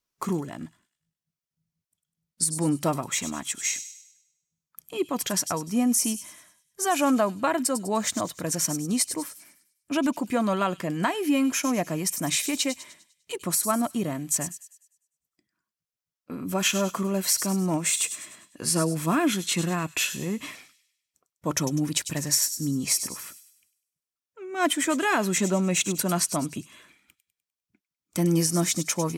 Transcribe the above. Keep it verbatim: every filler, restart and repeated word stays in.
królem. Zbuntował się Maciuś i podczas audiencji zażądał bardzo głośno od prezesa ministrów, żeby kupiono lalkę największą, jaka jest na świecie, i posłano Irence. Wasza królewska mość, zauważyć raczy, począł mówić prezes ministrów. Maciuś od razu się domyślił, co nastąpi. Ten nieznośny człowiek